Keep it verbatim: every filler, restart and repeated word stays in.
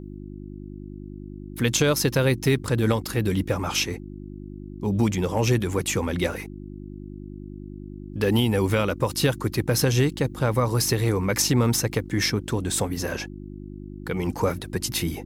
Fletcher s'est arrêté près de l'entrée de l'hypermarché, au bout d'une rangée de voitures mal garées. Danny n'a ouvert la portière côté passager qu'après avoir resserré au maximum sa capuche autour de son visage, comme une coiffe de petite fille.